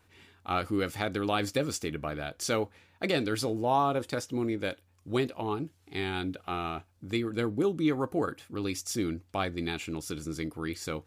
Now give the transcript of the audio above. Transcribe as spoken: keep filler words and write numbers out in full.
uh, who have had their lives devastated by that. So again, there's a lot of testimony that went on, and uh, there there will be a report released soon by the National Citizens Inquiry. So